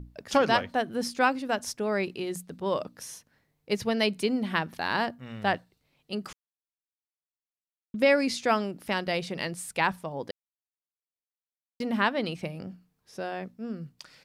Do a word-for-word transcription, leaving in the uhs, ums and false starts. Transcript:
Totally. That, that the structure of that story is the books. It's when they didn't have that, mm. that inc- very strong foundation and scaffolding. Didn't have anything. So, mm.